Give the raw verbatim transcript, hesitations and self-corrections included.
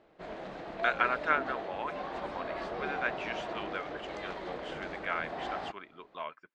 And I don't know why, if I'm honest. Whether they just thought they were going to run through the game, which that's what it looked like. The